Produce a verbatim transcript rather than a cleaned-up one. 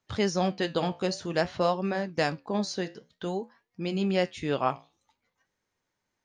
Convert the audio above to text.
présente donc sous la forme d'un concerto miniature.